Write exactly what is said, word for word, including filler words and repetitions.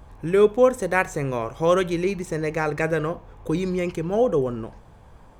Léopold Sédar Senghor horoji leydi Sénégal gadano ko yimyanke mawɗo wonno.